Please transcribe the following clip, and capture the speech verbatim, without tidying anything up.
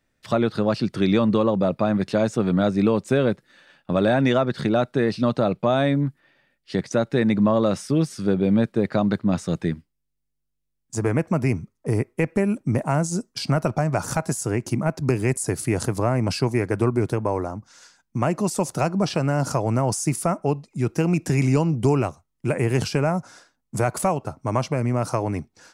הפכה להיות חברה של טריליון דולר ב-אלפיים תשע עשרה, ומאז היא לא עוצרת, אבל היה נראה בתחילת שנות האלפיים, שקצת נגמר לה הסוס, ובאמת קאמבק מהסרטים. זה באמת מדהים. אפל מאז שנת אלפיים ואחת עשרה, כמעט ברצף, היא החברה עם השווי הגדול ביותר בעולם. מייקרוסופט רק בשנה האחרונה הוסיפה עוד יותר מטריליון דולר לערך שלה, ועקפה אותה, ממש בימים האחרונים.